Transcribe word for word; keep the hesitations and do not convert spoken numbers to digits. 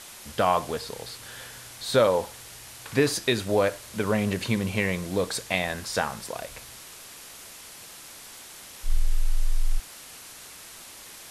dog whistles. So this is what the range of human hearing looks and sounds like.